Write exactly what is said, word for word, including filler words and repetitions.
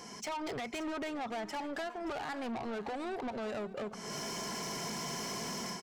trong những cái team building hoặc là trong các bữa ăn thì mọi người cũng mọi người ở ở